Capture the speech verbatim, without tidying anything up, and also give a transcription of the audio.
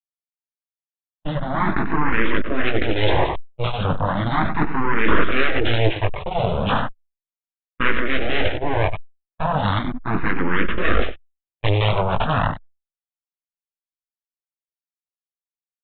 In laboratories according to the laboratory, laboratories evidence for clone. I forget this word. On February twelfth. And never returned.